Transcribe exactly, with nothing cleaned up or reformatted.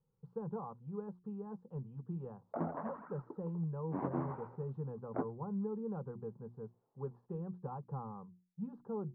Sent off U S P S and U P S. Make the same no-brainer decision as over one million other businesses with Stamps dot com. Use code